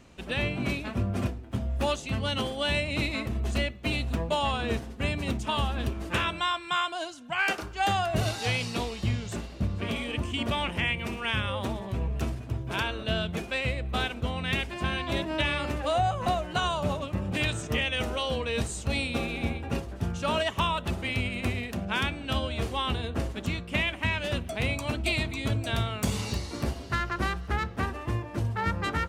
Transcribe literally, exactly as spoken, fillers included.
Today, before she went away, she said, be a good boy, bring me a toy. Now my mama's bright joy. There ain't no use for you to keep on hanging around. I love you, babe, but I'm gonna have to turn you down. Oh, oh Lord, this skelly roll is sweet, surely hard to beat. I know you want it, but you can't have it. I ain't gonna give you none.